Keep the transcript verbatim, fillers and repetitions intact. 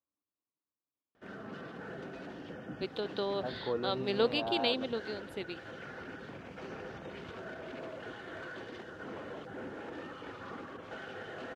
भी तो तो यार अ, कॉलोनी में मिलोगे कि नहीं यार। मिलोगे उनसे भी?